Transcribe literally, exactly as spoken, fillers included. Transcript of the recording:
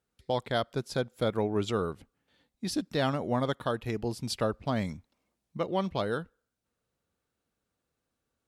baseball cap that said Federal Reserve. You sit down at one of the card tables and start playing. But one player,